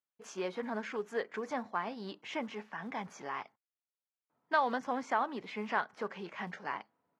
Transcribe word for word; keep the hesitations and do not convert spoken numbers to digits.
企业宣传的数字逐渐怀疑甚至反感起来。那我们从小米的身上就可以看出来，